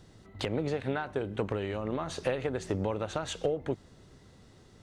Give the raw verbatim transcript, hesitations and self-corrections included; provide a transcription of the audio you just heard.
Και μην ξεχνάτε ότι το προϊόν μας έρχεται στην πόρτα σας όπου